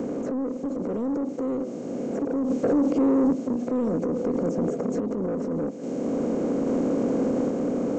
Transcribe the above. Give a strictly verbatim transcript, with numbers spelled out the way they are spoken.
そのなんかブランドってそこ高級ブランドっていう感じですか？それともその